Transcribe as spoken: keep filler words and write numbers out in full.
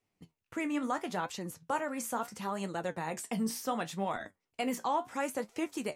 premium luggage options, buttery soft Italian leather bags, and so much more. And is all priced at fifty to